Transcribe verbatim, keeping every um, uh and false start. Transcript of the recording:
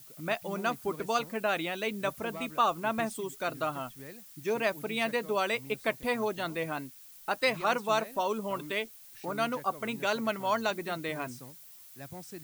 ਮੈਂ ਉਹਨਾਂ ਫੁੱਟਬਾਲ ਖਿਡਾਰੀਆਂ ਲਈ ਨਫ਼ਰਤ ਦੀ ਭਾਵਨਾ ਮਹਿਸੂਸ ਕਰਦਾ ਹਾਂ ਜੋ ਰੈਫਰੀਆਂ ਦੇ ਦੁਆਲੇ ਇਕੱਠੇ ਹੋ ਜਾਂਦੇ ਹਨ ਅਤੇ ਹਰ ਵਾਰ ਫਾਉਲ ਹੋਣ ਤੇ ਉਹਨਾਂ ਨੂੰ ਆਪਣੀ ਗੱਲ ਮਨਵਾਉਣ ਲੱਗ ਜਾਂਦੇ ਹਨ।